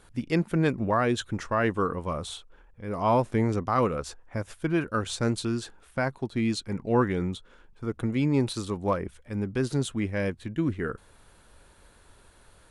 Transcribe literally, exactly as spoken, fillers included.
The infinite wise contriver of us, and all things about us, hath fitted our senses, faculties, and organs to the conveniences of life and the business we have to do here.